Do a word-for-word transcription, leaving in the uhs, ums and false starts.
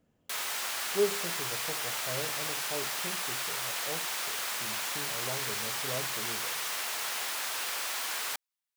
Groups such as the purple heron and the collared kingfisher have also been seen along the metallurgical river.